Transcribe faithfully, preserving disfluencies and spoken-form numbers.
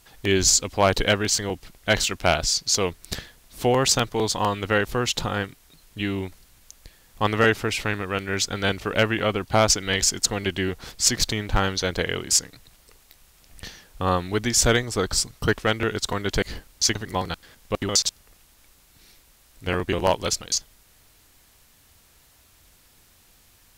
is applied to every single extra pass. So four samples on the very first time you on the very first frame it renders, and then for every other pass it makes, it's going to do sixteen times anti-aliasing. Um, with these settings, like click render, it's going to take significantly longer, but there will be a lot less noise.